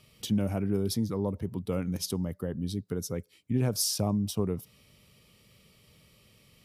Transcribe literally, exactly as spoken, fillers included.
to know how to do those things. A lot of people don't, and they still make great music, but it's like you need to have some sort of